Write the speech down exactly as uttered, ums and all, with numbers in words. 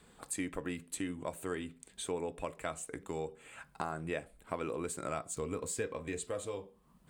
two, probably two or three solo podcasts ago. And yeah, have a little listen to that. So a little sip of the espresso.